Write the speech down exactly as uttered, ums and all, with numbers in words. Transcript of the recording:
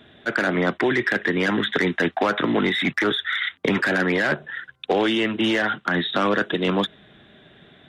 La calamidad pública teníamos treinta y cuatro municipios en calamidad. Hoy en día, a esta hora, tenemos